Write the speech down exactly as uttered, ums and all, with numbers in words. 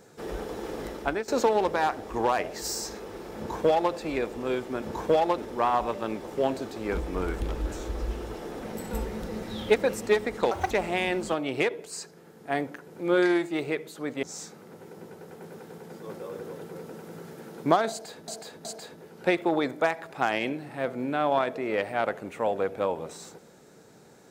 And this is all about grace, quality of movement, quality rather than quantity of movement. If it's difficult, put your hands on your hips and move your hips with your... Most people with back pain have no idea how to control their pelvis.